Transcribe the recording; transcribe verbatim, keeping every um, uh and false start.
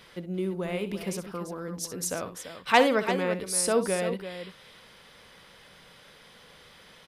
a new way because of her words. And so highly recommend. So good.